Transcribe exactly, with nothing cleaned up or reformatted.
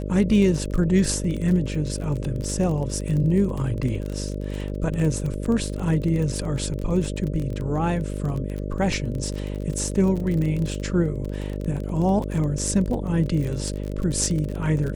Ideas produce the images of themselves in new ideas, but as the first ideas are supposed to be derived from impressions, it still remains true that all our simple ideas proceed either